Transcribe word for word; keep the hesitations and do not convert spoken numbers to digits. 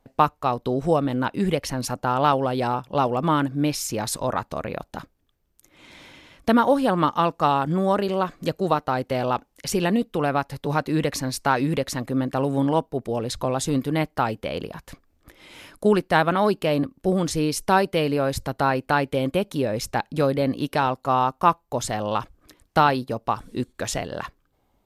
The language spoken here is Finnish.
pakkautuu huomenna yhdeksänsataa laulajaa laulamaan Messias-oratoriota. Tämä ohjelma alkaa nuorilla ja kuvataiteella, sillä nyt tulevat tuhatyhdeksänsataayhdeksänkymmentäluvun loppupuoliskolla syntyneet taiteilijat. Kuulitte aivan oikein, puhun siis taiteilijoista tai taiteen tekijöistä, joiden ikä alkaa kakkosella tai jopa ykkösellä.